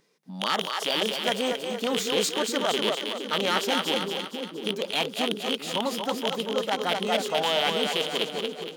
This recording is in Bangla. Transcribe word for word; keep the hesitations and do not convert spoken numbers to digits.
মার চ্যালেঞ্জটা যে কেউ শেষ করতে পারবে আমি আশাই করি, কিন্তু একজন ঠিক সমস্ত প্রতিকূলতা কাটিয়ে সময়ের আগে শেষ করে